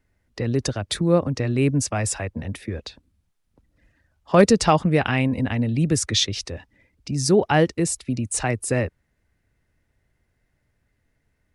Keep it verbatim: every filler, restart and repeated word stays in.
der Literatur und der Lebensweisheiten entführt. Heute tauchen wir ein in eine Liebesgeschichte, die so alt ist wie die Zeit selbst.